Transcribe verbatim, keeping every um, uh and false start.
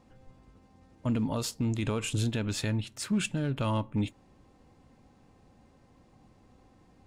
Und im Osten, die Deutschen sind ja bisher nicht zu schnell da, bin ich